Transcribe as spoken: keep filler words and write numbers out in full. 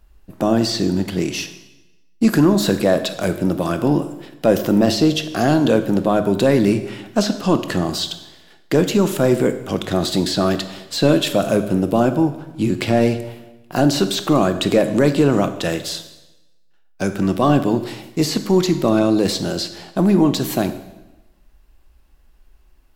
by Sue McLeish. You can also get Open the Bible, both the Message and Open the Bible Daily, as a podcast. Go to your favourite podcasting site, search for Open the Bible U K, and subscribe to get regular updates. Open the Bible is supported by our listeners, and we want to thank